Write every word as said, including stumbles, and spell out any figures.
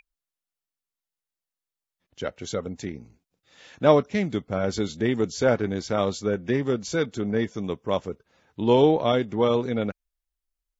Chapter seventeen. Now it came to pass, as David sat in his house, that David said to Nathan the prophet, Lo, I dwell in an